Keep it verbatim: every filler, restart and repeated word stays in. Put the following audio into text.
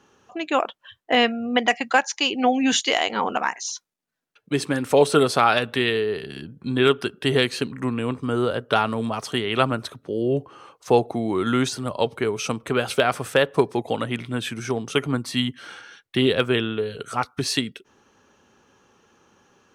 offentliggjort, øh, men der kan godt ske nogle justeringer undervejs. Hvis man forestiller sig, at øh, netop det, det her eksempel, du nævnte med, at der er nogle materialer, man skal bruge for at kunne løse den her opgave, som kan være svært at få fat på, på grund af hele den her situation, så kan man sige, det er vel øh, ret beset